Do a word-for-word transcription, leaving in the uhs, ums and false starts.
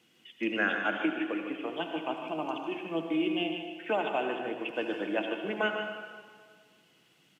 Στην αρχή της σχολικής χρονιάς προσπαθούσαν να μας πείσουν ότι είναι πιο ασφαλές με είκοσι πέντε παιδιά στο τμήμα